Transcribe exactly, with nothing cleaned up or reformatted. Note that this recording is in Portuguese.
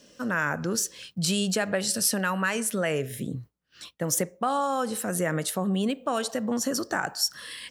de diabetes gestacional mais leve. Então, você pode fazer a metformina e pode ter bons resultados.